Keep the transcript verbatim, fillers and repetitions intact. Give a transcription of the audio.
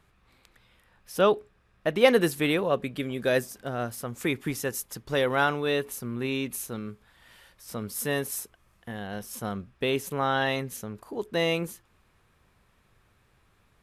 So at the end of this video, I'll be giving you guys uh, some free presets to play around with, some leads, some some synths, uh, some bass line, some cool things.